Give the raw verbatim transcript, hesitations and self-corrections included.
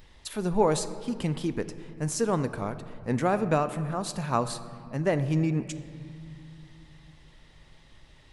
As for the horse, he can keep it, and sit on the cart, and drive about from house to house, and then he needn't...